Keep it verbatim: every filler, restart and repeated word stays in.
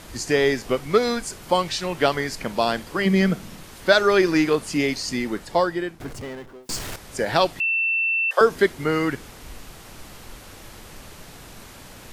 these days, but Moods functional gummies combine premium, federally legal T H C with targeted botanicals to help you perfect mood